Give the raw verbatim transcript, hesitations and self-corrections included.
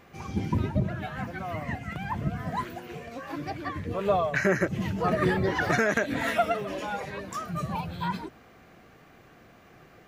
Wala. Wala.